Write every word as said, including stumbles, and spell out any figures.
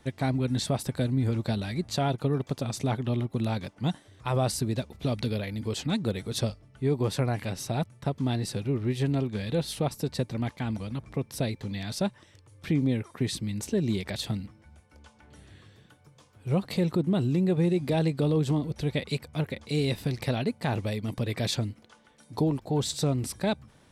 काम गर्ने स्वास्थ्य कर्मीहरूका लागि चार करोड पचास लाख डलरको लागतमा आवास सुविधा उपलब्ध गराइने घोषणा गरेको छ। यो घोषणाका साथ थप मानिसहरू रिजनल गएर स्वास्थ्य क्षेत्रमा काम गर्न प्रोत्साहित हुने आशा प्रिमियर क्रिस मिन्सले लिएका छन्। र खेलकुदमा लिङ्गभेदी गाली गलौजमा उत्रेका एक अर्का एएफएल खेलाडी कारबाहीमा परेका छन्। Gold coast सन्सका